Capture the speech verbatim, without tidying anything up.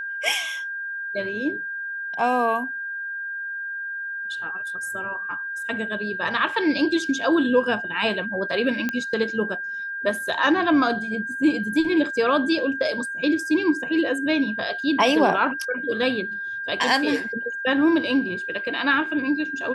جميل. اه. مش عارفة الصراحة، بس حاجة غريبة. أنا عارفة إن الإنجليش مش أول لغة في العالم، هو تقريبا الإنجليش تالت لغة. بس أنا لما اديتيني اديتيني الاختيارات دي قلت مستحيل الصيني ومستحيل الأسباني، فأكيد ايوه. والعربي برضه قليل، فأكيد في انا بالنسبة لهم الإنجليش، لكن أنا عارفة إن الإنجليش مش أول